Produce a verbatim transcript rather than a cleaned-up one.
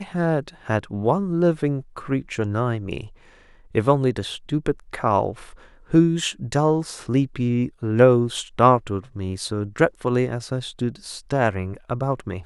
had had one living creature nigh me, if only the stupid calf, whose dull, sleepy low startled me so dreadfully as I stood staring about me.